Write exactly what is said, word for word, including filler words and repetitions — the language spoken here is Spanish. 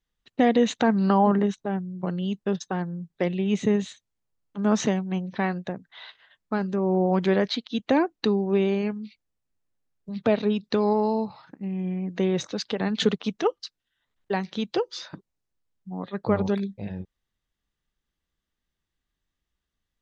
Seres tan nobles, tan bonitos, tan felices, no sé, me encantan. Cuando yo era chiquita, tuve un perrito eh, de estos que eran churquitos, blanquitos, no recuerdo Ok. el,